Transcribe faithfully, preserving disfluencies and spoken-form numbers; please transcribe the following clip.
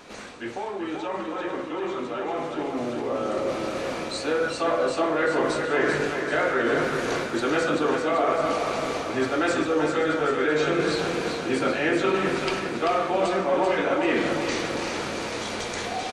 Before we jump to any conclusions, I want to uh, set some, some records straight. Gabriel is a messenger of God. He's the messenger of God's revelations. He's an angel. God calls him Ar-Ruh al-Amin.